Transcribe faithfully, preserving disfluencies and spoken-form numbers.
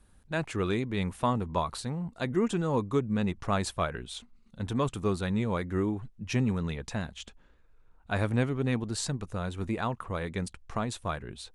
Naturally, being fond of boxing, I grew to know a good many prize fighters, and to most of those I knew I grew genuinely attached. I have never been able to sympathize with the outcry against prize fighters.